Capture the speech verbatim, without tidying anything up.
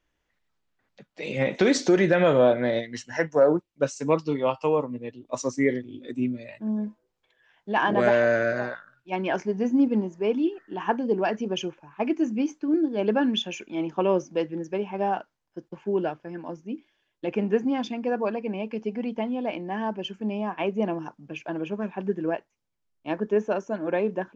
يعني توي ستوري ده ما ب... ما- مش بحبه قوي، بس برضو يعتبر من الاساطير القديمه يعني. مم. لا انا بحب، و يعني اصل ديزني بالنسبه لي لحد دلوقتي بشوفها. حاجه سبيس تون غالبا مش هشوف، يعني خلاص بقت بالنسبه لي حاجه في الطفوله، فاهم قصدي؟ لكن ديزني عشان كده بقولك ان هي كاتيجوري تانية، لانها بشوف ان هي عادي، انا مه- بش... انا بشوفها لحد دلوقتي. يعني كنت لسه اصلا قريب داخله